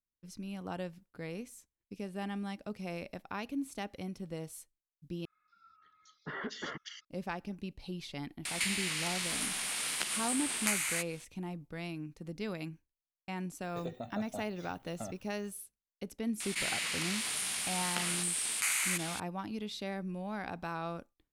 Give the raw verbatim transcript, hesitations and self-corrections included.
gives me a lot of grace, because then I'm like, okay, if I can step into this being, if I can be patient, if I can be loving, how much more grace can I bring to the doing? And so I'm excited about this because it's been super up for me. And, you know, I want you to share more about